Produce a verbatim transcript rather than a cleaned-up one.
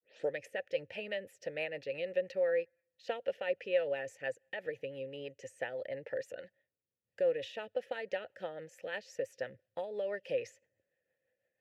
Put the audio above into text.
From accepting payments to managing inventory, Shopify P O S has everything you need to sell in person. Go to shopify.com slash system, all lowercase.